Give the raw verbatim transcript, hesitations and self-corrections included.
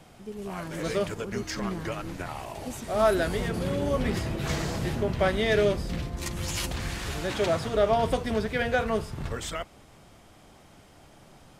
Ah, la mía, mis, mis compañeros. Nos han hecho basura. Vamos, Optimus, hay que vengarnos.